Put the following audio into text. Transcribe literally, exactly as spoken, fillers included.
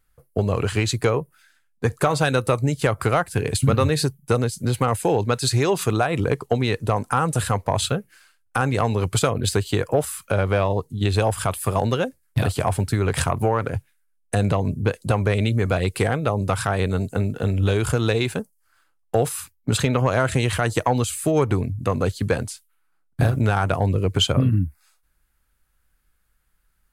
onnodig risico. Het kan zijn dat dat niet jouw karakter is. Maar dan is het dan is het dus maar een voorbeeld. Maar het is heel verleidelijk om je dan aan te gaan passen aan die andere persoon. Dus dat je of uh, wel jezelf gaat veranderen. Ja. Dat je avontuurlijk gaat worden. En dan, dan ben je niet meer bij je kern. Dan, dan ga je een, een, een leugen leven. Of misschien nog wel erger, je gaat je anders voordoen dan dat je bent. Ja. Hè, naar de andere persoon. Mm.